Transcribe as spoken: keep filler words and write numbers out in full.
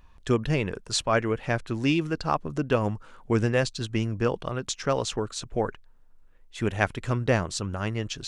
To obtain it, the spider would have to leave the top of the dome where the nest is being built on its trellis work support. She would have to come down some nine inches.